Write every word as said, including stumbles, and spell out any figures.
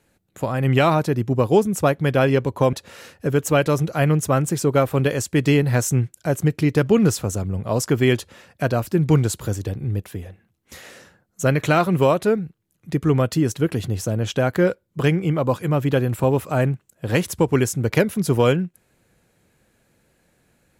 Vor einem Jahr hat er die Buber-Rosenzweig-Medaille bekommen. Er wird zweitausendeinundzwanzig sogar von der S P D in Hessen als Mitglied der Bundesversammlung ausgewählt. Er darf den Bundespräsidenten mitwählen. Seine klaren Worte, Diplomatie ist wirklich nicht seine Stärke, bringen ihm aber auch immer wieder den Vorwurf ein, Rechtspopulisten bekämpfen zu wollen.